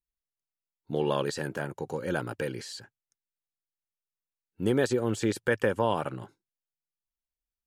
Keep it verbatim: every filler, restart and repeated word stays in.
Mulla oli sentään koko elämä pelissä. Nimesi on siis Pete Vaarno.